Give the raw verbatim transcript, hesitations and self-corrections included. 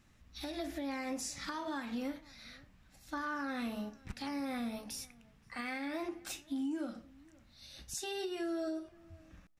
Hello friends, how are you? Fine, thanks. And you? See you.